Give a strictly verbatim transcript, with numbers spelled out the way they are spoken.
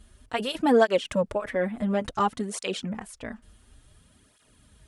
I gave my luggage to a porter and went off to the station master.